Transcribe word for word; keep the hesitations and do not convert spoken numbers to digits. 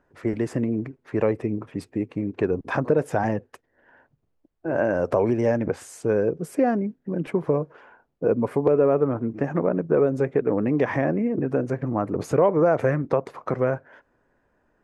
في listening، في writing، في speaking كده. امتحان ثلاث ساعات. آه طويل يعني، بس آه بس يعني بنشوفها. المفروض بقى ده بعد ما نمتحنه بقى نبدأ بقى نذاكر وننجح، يعني نبدأ نذاكر المعادلة. بس رعب بقى، فاهم؟ تقعد تفكر بقى